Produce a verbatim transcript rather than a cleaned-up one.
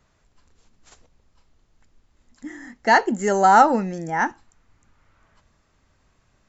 как дела у меня